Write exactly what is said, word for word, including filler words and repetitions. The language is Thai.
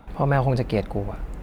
พ่อแม่คงจะเกลียดกูอะ